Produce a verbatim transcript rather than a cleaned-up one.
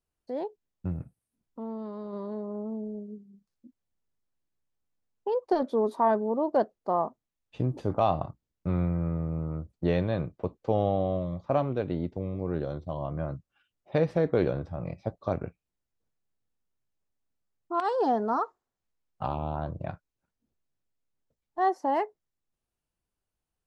뭐지? 음. 음, 힌트 줘. 잘 모르겠다. 힌트가, 음, 얘는 보통 사람들이 이 동물을 연상하면 회색을 연상해, 색깔을. 하이에나? 아니야. 회색?